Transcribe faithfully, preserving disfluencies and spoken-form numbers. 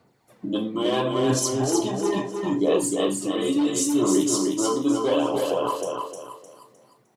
The man with smoking fingers and three stories from the bell.